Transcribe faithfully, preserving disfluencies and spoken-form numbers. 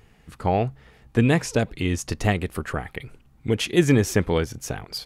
call, the next step is to tag it for tracking, which isn't as simple as it sounds.